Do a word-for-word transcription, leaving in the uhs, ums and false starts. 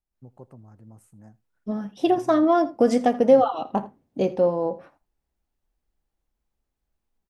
のこともありますね。まあ、ヒロさんはご自宅では、あ、えっと、